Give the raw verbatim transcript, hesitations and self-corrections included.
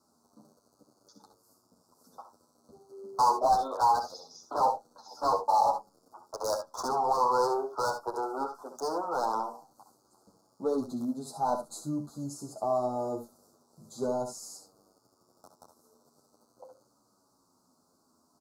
On one uh, still, still ball. I got two more rows left of the roof to do. And wait, do you just have two pieces of just